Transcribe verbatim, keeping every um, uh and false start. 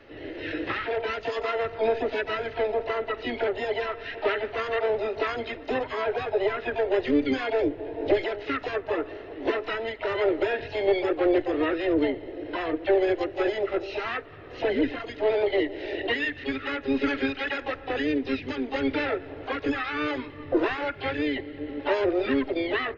उन्नीस सौ सैंतालीस को हिंदुस्तान तकसीम कर दिया गया। पाकिस्तान और हिंदुस्तान की दो आजाद रियासतें वजूद में आ गई जो यकसा तौर पर बरतानवी कॉमनवेल्थ की मेंबर बनने पर राजी हो गई और जो मेरे बदतरीन खदशात सही साबित होने लगे। एक फिरका दूसरे फिरके का बदतरीन दुश्मन बनकर कत्ल आम, वार करी और लूट मार